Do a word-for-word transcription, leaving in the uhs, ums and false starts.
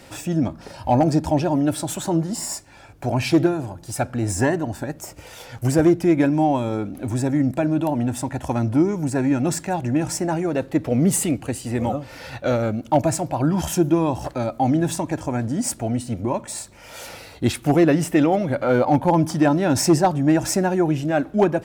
Film en langues étrangères en mille neuf cent soixante-dix pour un chef-d'œuvre qui s'appelait Z en fait. Vous avez été également, euh, vous avez eu une Palme d'Or en mille neuf cent quatre-vingt-deux, vous avez eu un Oscar du meilleur scénario adapté pour Missing précisément, voilà. euh, en passant par l'Ours d'Or euh, en mille neuf cent quatre-vingt-dix pour Music Box. Et je pourrais, la liste est longue, euh, encore un petit dernier, un César du meilleur scénario original ou adapté